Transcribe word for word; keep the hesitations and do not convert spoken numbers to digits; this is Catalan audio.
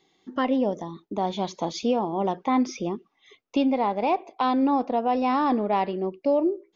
Període de gestació o lactància, tindrà dret a no treballar en horari nocturn